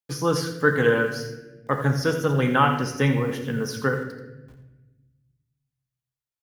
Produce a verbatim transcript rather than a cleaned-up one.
Useless fricatives are consistently not distinguished in the script.